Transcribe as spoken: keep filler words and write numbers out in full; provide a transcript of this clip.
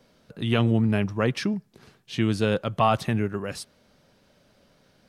a young woman named Rachel. She was a, a bartender at a restaurant.